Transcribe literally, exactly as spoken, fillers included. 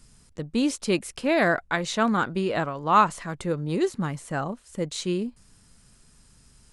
"The beast takes care I shall not be at a loss how to amuse myself," said she.